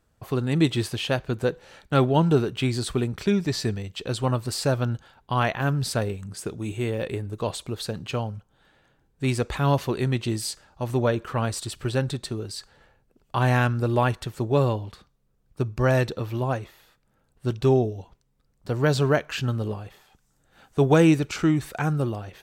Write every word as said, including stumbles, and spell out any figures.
An image is the shepherd, that no wonder that Jesus will include this image as one of the seven I am sayings that we hear in the Gospel of Saint John. These are powerful images of the way Christ is presented to us. I am the light of the world, the bread of life, the door, the resurrection and the life, the way, the truth and the life.